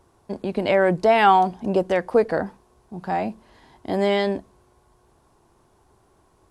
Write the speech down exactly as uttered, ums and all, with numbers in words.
you can arrow down and get there quicker, okay? And then